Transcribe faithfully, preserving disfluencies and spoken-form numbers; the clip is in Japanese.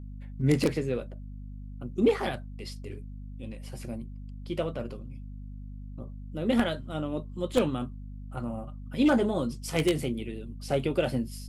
めちゃくちゃ強かった。あの梅原って知ってるよね、さすがに。聞いたことあると思うね。梅原、あの、も、もちろん、まあ、あの、今でも最前線にいる最強クラスに